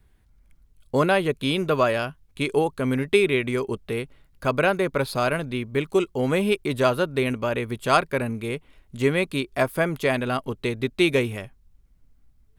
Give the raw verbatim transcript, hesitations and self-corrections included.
ਉਨ੍ਹਾਂ ਯਕੀਨ ਦਿਵਾਇਆ ਕਿ ਉਹ ਕਮਿਊਨਿਟੀ ਰੇਡੀਓ ਉੱਤੇ ਖ਼ਬਰਾਂ ਦੇ ਪ੍ਰਸਾਰਣ ਦੀ ਬਿਲਕੁਲ ਉਵੇਂ ਹੀ ਇਜਾਜ਼ਤ ਦੇਣ ਬਾਰੇ ਵਿਚਾਰ ਕਰਨਗੇ ਜਿਵੇਂ ਕਿ ਐੱਫ ਐੱਮ ਚੈਨਲਾਂ ਉੱਤੇ ਦਿੱਤੀ ਗਈ ਹੈ।